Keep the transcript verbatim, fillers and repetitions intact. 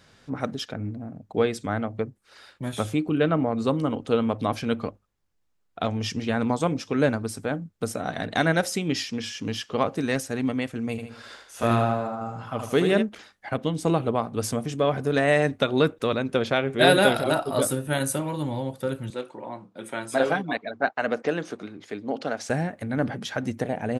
محدش كان كويس معانا وكده. ماشي. ففي كلنا معظمنا نقطة ما بنعرفش نقرأ، او مش مش يعني معظم، مش كلنا بس فاهم، بس يعني انا نفسي مش مش مش قراءتي اللي هي سليمه مية في المية. فحرفيا فحرفيا احنا بنصلح لبعض، بس ما فيش بقى واحد يقول ايه انت غلطت ولا انت مش عارف ايه لا وانت مش لا عارف لا، اصل تبقى. في الفرنساوي برضه موضوع مختلف، مش زي القرآن ما انا الفرنساوي. فاهمك، انا فا... انا بتكلم في ال- في النقطه نفسها، ان انا ما بحبش حد يتريق عليا